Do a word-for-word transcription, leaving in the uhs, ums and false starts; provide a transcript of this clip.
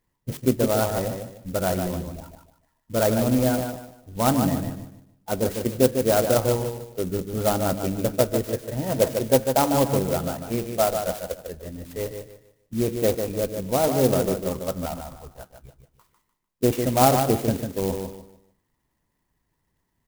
इसकी दवा है ब्रायोनिया। ब्रायोनिया वन में अगर शिद्दत ज़्यादा हो तो रोजाना तीन दफ़ा दे सकते हैं, अगर शिद्दत कम हो तो रोजाना एक बार दस दफ़े देने से ये कैफियत वाज़े वाज़े तौर पर नाराज हो जाती है। बेशुमार पेशेंट को